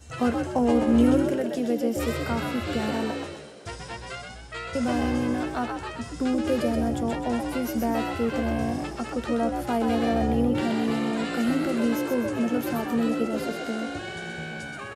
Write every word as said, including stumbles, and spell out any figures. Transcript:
और और न्यून कलर की वजह से काफ़ी प्यारा लगा। के बारे में ना आप टूर पे जाना चाहो, ऑफिस बैग देख रहे हैं, आपको थोड़ा फाइल वगैरह नहीं उठानी है, कहीं पर भी इसको मतलब साथ में लेके जा सकते हो।